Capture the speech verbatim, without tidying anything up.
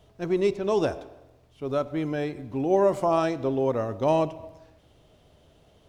And we need to know that, so that we may glorify the Lord our God